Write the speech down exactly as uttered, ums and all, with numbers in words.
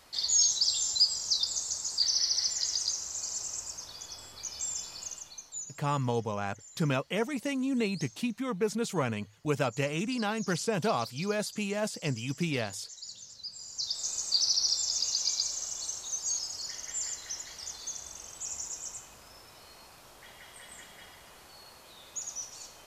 Com mobile app to mail everything you need to keep your business running with up to eighty-nine percent off U S P S and U P S.